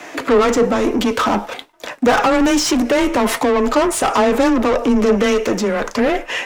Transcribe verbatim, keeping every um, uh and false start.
provided by GitHub. The R N A-seq data of colon cancer are available in the data directory